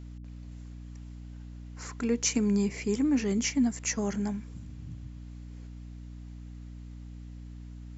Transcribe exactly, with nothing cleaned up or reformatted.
включи мне фильм женщина в черном